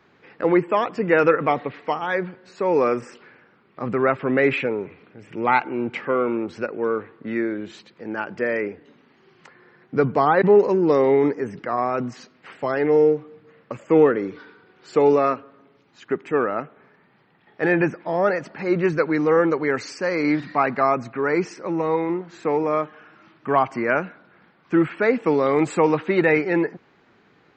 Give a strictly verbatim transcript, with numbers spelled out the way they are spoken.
And we thought together about the five solas of the Reformation, these Latin terms that were used in that day. The Bible alone is God's final authority, sola scriptura, and it is on its pages that we learn that we are saved by God's grace alone, sola gratia, through faith alone, sola fide, in